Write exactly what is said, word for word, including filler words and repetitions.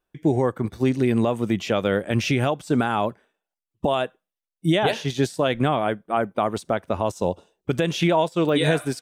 people who are completely in love with each other, and she helps him out. But yeah, yeah. she's just like, no, I, I I respect the hustle. But then she also like yeah. has this